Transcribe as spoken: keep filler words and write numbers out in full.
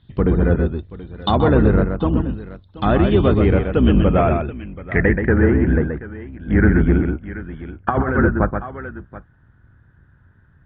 அவளது ரத்தம் அரிய வகை ரத்தம் என்பதால் கிடைக்கவே இல்லை. இறுதியில் அவளது